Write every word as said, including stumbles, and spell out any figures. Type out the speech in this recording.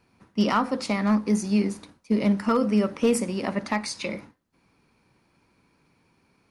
The alpha channel is used to encode the opacity of a texture.